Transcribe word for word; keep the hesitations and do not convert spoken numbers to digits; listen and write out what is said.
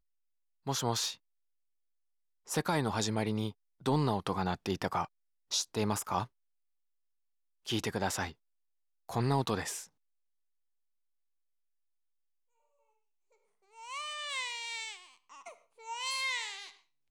もしもし。世界の始まりにどんな音が鳴っていたか知っていますか？聞いてください。こんな音です。